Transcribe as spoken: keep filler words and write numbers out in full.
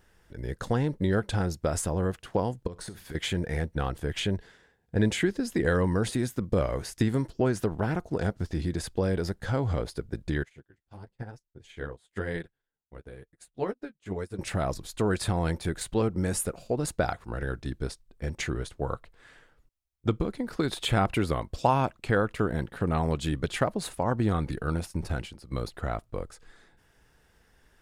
and the acclaimed New York Times bestseller of twelve books of fiction and nonfiction. And in Truth is the Arrow, Mercy is the Bow, Steve employs the radical empathy he displayed as a co-host of the Dear Sugars podcast with Cheryl Strayed, where they explored the joys and trials of storytelling to explode myths that hold us back from writing our deepest and truest work. The book includes chapters on plot, character, and chronology, but travels far beyond the earnest intentions of most craft books.